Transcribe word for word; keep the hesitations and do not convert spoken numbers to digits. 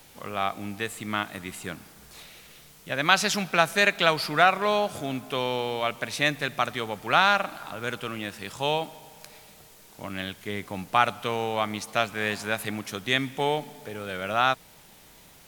por la undécima edición. Y además es un placer clausurarlo junto al presidente del Partido Popular, Alberto Núñez Feijóo, con el que comparto amistad desde hace mucho tiempo, pero de verdad